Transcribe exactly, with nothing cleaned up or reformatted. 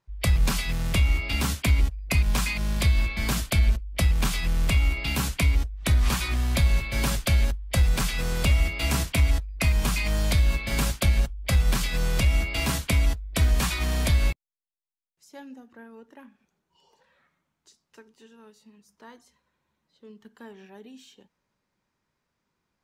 Всем доброе утро. Что-то так тяжело сегодня встать. Сегодня такая жарища.